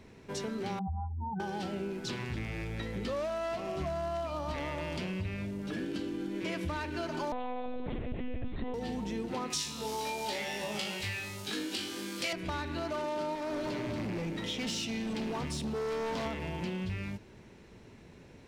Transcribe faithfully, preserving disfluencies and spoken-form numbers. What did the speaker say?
tonight. No, if I could only hold you once more, if I could only kiss you once more.